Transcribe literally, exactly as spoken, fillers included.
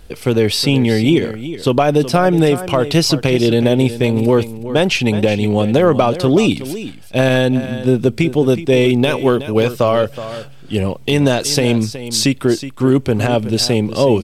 for their senior year. So by the time they've participated in anything worth mentioning to anyone, they're about to leave. And the, the people that they network with are, you know, in that same secret group and have the same oath.